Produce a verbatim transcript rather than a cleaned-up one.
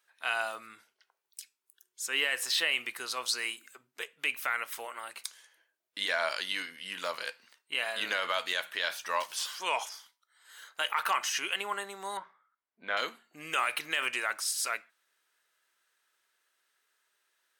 Um, so yeah, it's a shame because obviously a big, big fan of Fortnite. Yeah, you you love it. Yeah, you know about the F P S drops. Oh, like I can't shoot anyone anymore. No, no, I could never do that because it's like